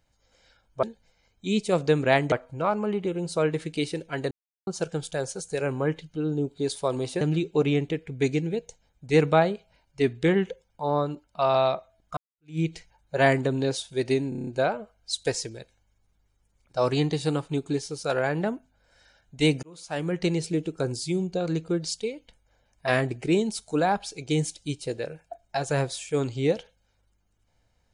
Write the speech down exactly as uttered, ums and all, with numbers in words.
but each of them random. But normally during solidification under normal circumstances, there are multiple nucleus formations randomly oriented to begin with. Thereby, they build on a complete randomness within the specimen. The orientation of nucleuses are random. They grow simultaneously to consume the liquid state, and grains collapse against each other, as I have shown here.